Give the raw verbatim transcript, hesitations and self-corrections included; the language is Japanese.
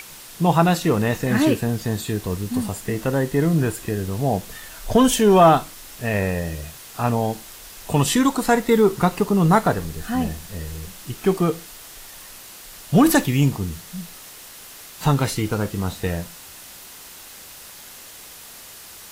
の話をね、先週、はい、先々週とずっとさせていただいてるんですけれども、うん、今週は、えー、あの、この収録されている楽曲の中でもですね、はい、えー、一曲、森崎ウィンクに参加していただきまして、